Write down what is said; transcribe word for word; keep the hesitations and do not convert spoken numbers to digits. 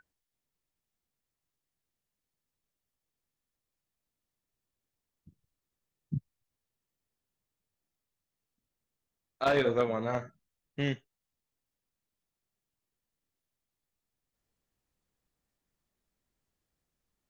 ايوه طبعا. ها. مم.